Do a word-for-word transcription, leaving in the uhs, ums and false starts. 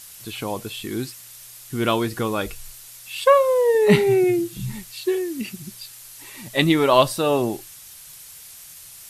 to show all the shoes, he would always go like, sheesh, sheesh. And he would also